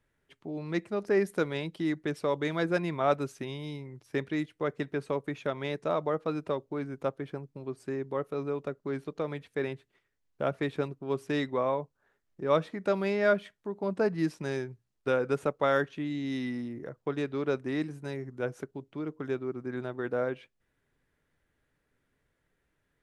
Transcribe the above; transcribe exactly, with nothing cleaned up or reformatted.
Tipo, meio que notei isso também, que o pessoal bem mais animado, assim, sempre, tipo, aquele pessoal fechamento, ah, bora fazer tal coisa e tá fechando com você, bora fazer outra coisa totalmente diferente, tá fechando com você igual. Eu acho que também, acho que por conta disso, né, da- dessa parte acolhedora deles, né, dessa cultura acolhedora dele, na verdade.